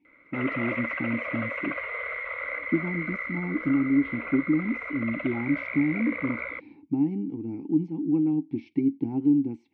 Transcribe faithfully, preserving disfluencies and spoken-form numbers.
zweitausendzweiundzwanzig. Wir waren diesmal in der Nähe von Koblenz in Lahnstein und mein oder unser Urlaub besteht darin, dass